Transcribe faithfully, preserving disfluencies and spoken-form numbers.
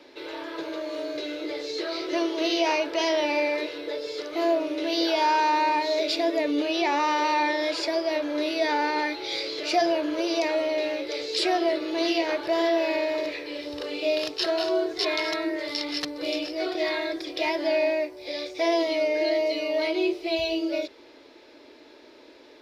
Whom we are better. Whom we are. Let's show them we are. Let's show them we are. Show them we are. Show them we are better. They go down. They go down together.